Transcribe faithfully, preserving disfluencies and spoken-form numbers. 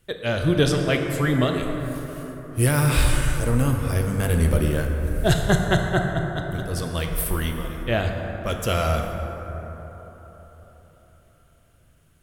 Uh, who doesn't like free money? Yeah, I don't know. I haven't met anybody yet who doesn't like free money. Yeah. But, uh...